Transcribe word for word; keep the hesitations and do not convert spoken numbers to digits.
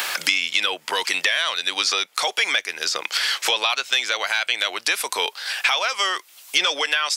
be, you know, broken down. And it was a coping mechanism for a lot of things that were happening that were difficult. However, you know, we're now